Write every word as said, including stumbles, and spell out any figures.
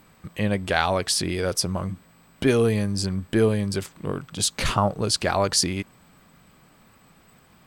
in a galaxy that's among billions and billions of, or just countless galaxies.